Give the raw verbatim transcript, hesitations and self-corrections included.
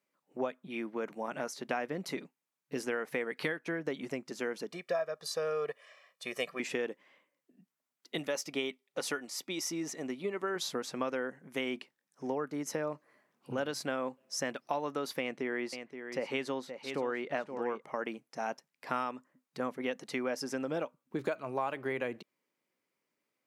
what you would want us to dive into. Is there a favorite character that you think deserves a deep dive episode? Do you think we should investigate a certain species in the universe or some other vague lore detail? Let us know. Send all of those fan theories, fan theories to Hazel's, to Hazel's story at lore party dot com. Don't forget the two S's in the middle. We've gotten a lot of great ideas.